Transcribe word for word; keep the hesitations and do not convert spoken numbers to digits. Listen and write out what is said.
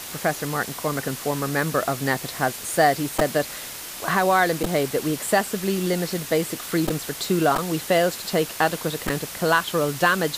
Professor Martin Cormacan, former member of NPHET, has said. He said that how Ireland behaved, that we excessively limited basic freedoms for too long. We failed to take adequate account of collateral damage